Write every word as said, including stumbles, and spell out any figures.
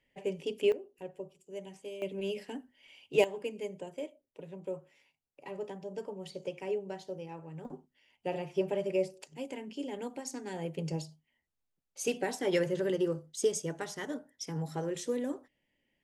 Al principio, al poquito de nacer mi hija, y algo que intento hacer, por ejemplo, algo tan tonto como se te cae un vaso de agua, ¿no? La reacción parece que es, ay, tranquila, no pasa nada, y piensas, sí pasa. Yo a veces lo que le digo, sí, sí ha pasado, se ha mojado el suelo,